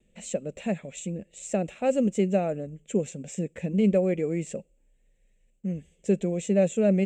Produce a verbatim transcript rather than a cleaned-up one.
他想得太好心了，像他这么奸诈的人，做什么事肯定都会留一手。嗯，这毒现在虽然没